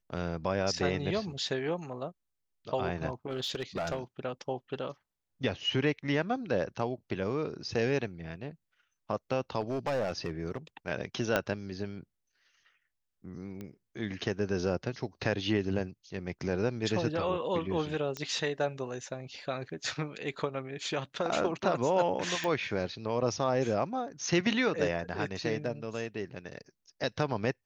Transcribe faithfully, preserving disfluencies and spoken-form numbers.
Ee, bayağı Sen yiyor beğenirsin. musun? Seviyor musun lan? Tavuk Aynen. mavuk böyle sürekli Ben tavuk pilav tavuk pilav. ya sürekli yemem de tavuk pilavı severim yani. Hatta tavuğu bayağı seviyorum. Yani ki zaten bizim mm, ülkede de zaten çok tercih edilen yemeklerden birisi Çok, ya o, tavuk o, o biliyorsun. birazcık şeyden dolayı sanki kankacığım ekonomi fiyat Ha, tabii o performanstan onu boş ver. Şimdi orası ayrı ama seviliyor da et, yani. Hani şeyden etin dolayı değil. Hani e, tamam et